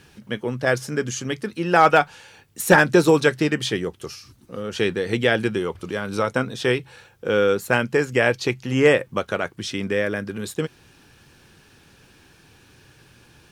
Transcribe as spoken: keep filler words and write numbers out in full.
gitmek, onun tersini de düşünmektir. İlla da sentez olacak diye de bir şey yoktur. Şeyde, Hegel'de de yoktur. Yani zaten şey e, sentez gerçekliğe bakarak bir şeyin değerlendirilmesi demek.